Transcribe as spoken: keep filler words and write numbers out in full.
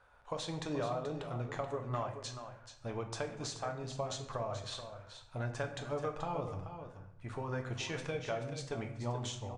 Crossing to the island under cover of night, they would take the Spaniards by surprise and attempt to overpower them before they could shift their guns to meet the onslaught.